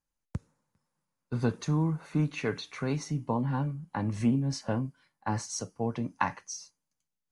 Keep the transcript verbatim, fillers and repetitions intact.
The tour featured Tracy Bonham and Venus Hum as supporting acts.